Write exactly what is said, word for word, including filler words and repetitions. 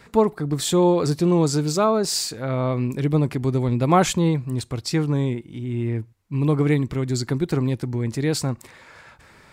пор как бы все затянулось, завязалось. Ребенок был довольно домашний, неспортивный, и много времени проводил за компьютером, мне это было интересно.